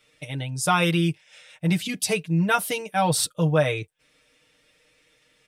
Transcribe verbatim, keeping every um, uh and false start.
and anxiety. And if you take nothing else away,